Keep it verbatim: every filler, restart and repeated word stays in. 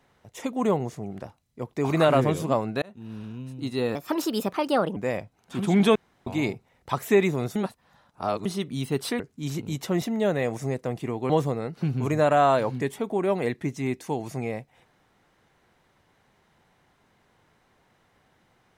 최고령 우승입니다. 역대 우리나라 아, 선수 가운데 음. 이제 삼십이 세 팔 개월인데 종전기 어. 박세리 선수 아, 삼십이 세 칠 이천십 년에 우승했던 기록을 넘어서는 우리나라 역대 최고령 엘피지 투어 우승에